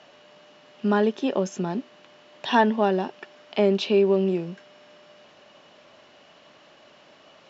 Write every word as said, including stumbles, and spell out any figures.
Maliki Osman, Tan Hwa Luck and Chay Weng Yew.